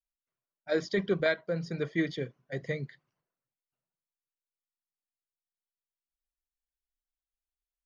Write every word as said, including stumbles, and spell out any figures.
I'll stick to bad puns in the future, I think.